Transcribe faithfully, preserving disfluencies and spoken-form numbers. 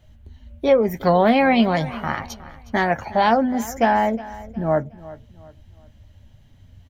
It was glaringly hot, not a cloud in the sky, nor